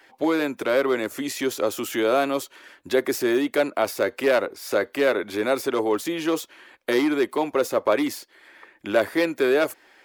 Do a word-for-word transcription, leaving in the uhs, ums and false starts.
pueden traer beneficios a sus ciudadanos, ya que se dedican a saquear, saquear, llenarse los bolsillos e ir de compras a París. La gente de África